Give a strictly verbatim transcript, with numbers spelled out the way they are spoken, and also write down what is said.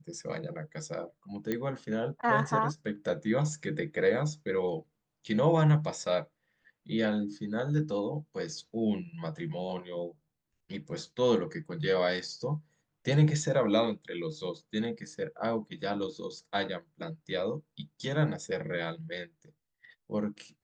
que se vayan a casar. Como te digo, al final pueden ser Ajá. expectativas que te creas, pero que no van a pasar. Y al final de todo, pues un matrimonio y pues todo lo que conlleva esto, tiene que ser hablado entre los dos, tiene que ser algo que ya los dos hayan planteado y quieran hacer realmente. Porque